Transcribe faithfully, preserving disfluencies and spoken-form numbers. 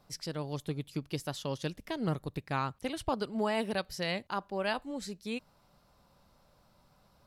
ξέρω εγώ, στο YouTube και στα social, τι κάνουν ναρκωτικά. Τέλος πάντων, μου έγραψε από rap μουσική.